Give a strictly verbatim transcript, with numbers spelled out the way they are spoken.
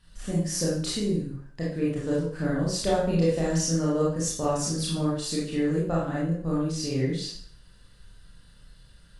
"Think so too," agreed the Little Colonel, stopping to fasten the locust blossoms more securely behind the pony's ears.